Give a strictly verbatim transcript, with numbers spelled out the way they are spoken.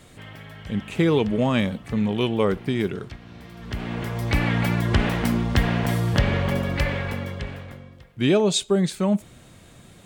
and Caleb Wyant from the Little Art Theater. The Yellow Springs Film